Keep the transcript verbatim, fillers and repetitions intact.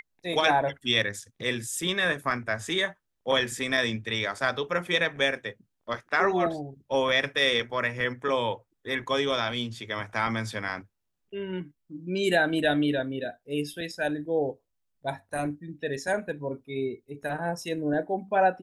Sí, ¿Cuál claro. prefieres? ¿El cine de fantasía o el cine de intriga? O sea, ¿tú prefieres verte o Star Wars Uh, o verte, por ejemplo, el Código Da Vinci que me estaba mencionando? mm, mira, mira, mira, mira. Eso es algo bastante interesante porque estás haciendo una comparativa